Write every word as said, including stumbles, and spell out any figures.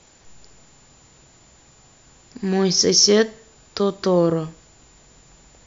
мой сосед тоторо